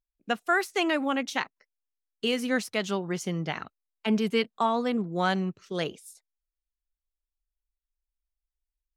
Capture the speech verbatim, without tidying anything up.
The first thing I want to check, is your schedule written down? And is it all in one place?